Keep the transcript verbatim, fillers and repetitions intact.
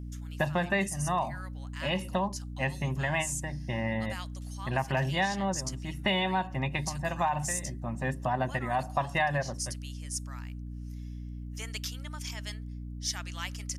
Después te dicen, no, esto es simplemente que el laplaciano de un sistema tiene que conservarse, entonces todas las derivadas parciales respecto